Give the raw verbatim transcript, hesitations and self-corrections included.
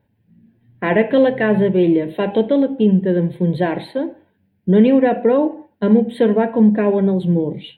Ara que la casa vella fa tota la pinta d'enfonsar-se, no n'hi haurà prou amb observar com cauen els murs.